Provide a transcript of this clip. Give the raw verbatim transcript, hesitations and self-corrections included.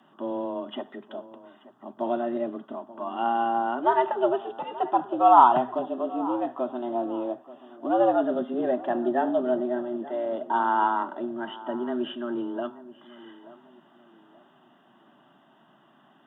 cioè più top, ho poco da dire purtroppo. Uh, no, nel senso, questa esperienza è particolare, ha cose positive e cose negative. Una delle cose positive è che abitando praticamente a, in una cittadina vicino Lille,